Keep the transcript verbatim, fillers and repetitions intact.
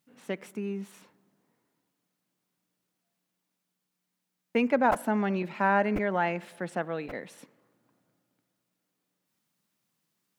sixties. Think about someone you've had in your life for several years.